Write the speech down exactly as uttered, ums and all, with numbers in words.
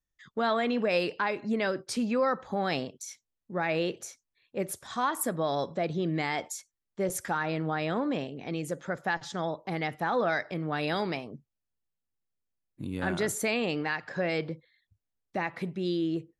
Well, anyway, I, you know, to your point, right? It's possible that he met this guy in Wyoming and he's a professional N F L er in Wyoming. Yeah. I'm just saying that could, that could be